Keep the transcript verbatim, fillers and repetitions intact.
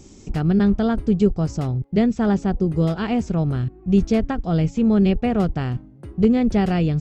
menang telak tujuh kosong, dan salah satu gol A S Roma dicetak oleh Simone Perrotta dengan cara yang